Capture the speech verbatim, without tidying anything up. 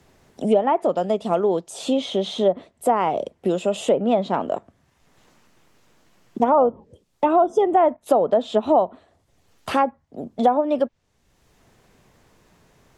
原来走的那条路其实是在比如说水面上的，然后然后现在走的时候，它然后那个